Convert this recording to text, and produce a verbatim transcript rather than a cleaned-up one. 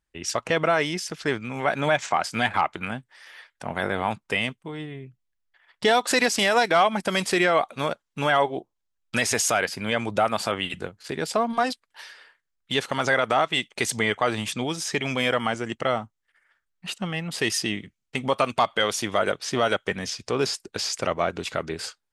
E só quebrar isso, eu falei, não vai, não é fácil, não é rápido, né? Então vai levar um tempo e. Que é algo que seria assim, é legal, mas também seria. Não, é- não é algo necessário, assim, não ia mudar a nossa vida. Seria só mais. Ia ficar mais agradável, e- porque esse banheiro quase a gente não usa, seria um banheiro a mais ali pra. Mas também não sei se. Tem que botar no papel se vale, a- se vale a pena esse, todo esse, esse trabalho, dor de cabeça.